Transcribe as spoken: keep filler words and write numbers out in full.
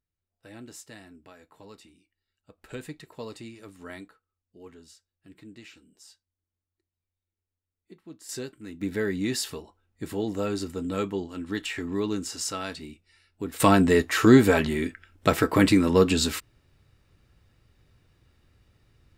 They understand by equality a perfect equality of rank, orders, and conditions. It would certainly be very useful if all those of the noble and rich who rule in society would find their true value by frequenting the lodges of